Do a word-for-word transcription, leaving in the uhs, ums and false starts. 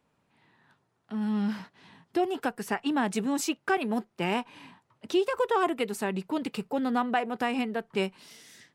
うーん、とにかくさ、今自分をしっかり持って。聞いたことあるけどさ、離婚って結婚の何倍も大変だって